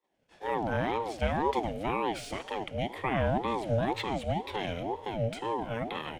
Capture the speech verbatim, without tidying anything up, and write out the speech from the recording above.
Remain down to the very second we crown as much as we can until we're done.